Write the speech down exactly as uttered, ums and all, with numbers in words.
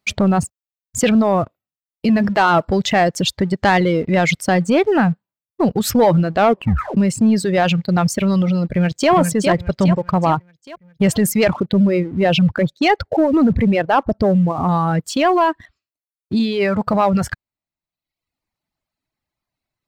что у нас все равно иногда получается, что детали вяжутся отдельно, ну, условно, да, мы снизу вяжем, то нам все равно нужно, например, тело например, связать, тело, потом тело, рукава. Тело, тело, тело. Если сверху, то мы вяжем кокетку, ну, например, да, потом а, тело, и рукава у нас